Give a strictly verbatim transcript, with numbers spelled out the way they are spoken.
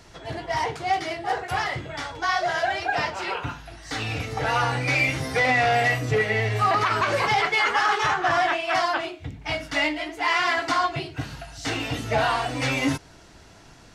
In the back and in the front, my lovey got you. She's got me spending. Oh, spending all your money on me and spending time on me. She's got me.